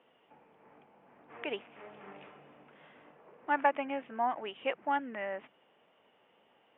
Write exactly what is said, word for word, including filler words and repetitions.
Goody. One bad thing is the moment we hit one, the